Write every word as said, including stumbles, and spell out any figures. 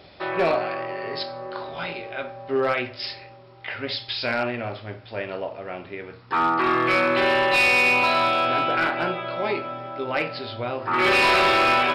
You know, it's quite a bright, crisp sound, you know, as we're playing a lot around here with. And, and quite light as well.